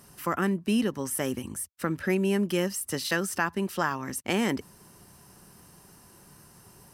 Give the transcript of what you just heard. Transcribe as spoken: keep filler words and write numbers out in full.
for unbeatable savings, from premium gifts to show-stopping flowers and